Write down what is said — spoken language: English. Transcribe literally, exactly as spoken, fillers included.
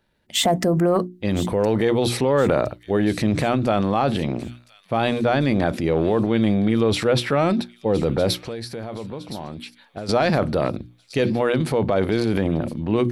Chateau-Bleau. In Coral Gables, Florida, where you can count on lodging, fine dining at the award-winning Milos restaurant, or the best place to have a book launch, as I have done. Get more info by visiting blue